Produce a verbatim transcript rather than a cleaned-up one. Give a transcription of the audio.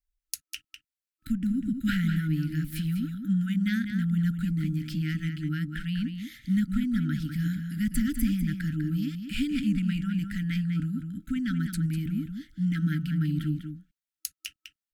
Kũndũ gũkũ kũhana wega biũ, mwena na mwena kwĩna nyeki ya rangi wa green na kwĩna mahiga. Gatagatĩ hena karũĩ, hena irima ironekana igũrũ, kwĩna matu meru na mangĩ mairũ.